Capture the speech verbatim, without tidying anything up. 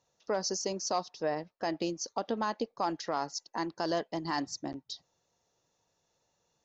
Post-processing software contains automatic contrast and color enhancement.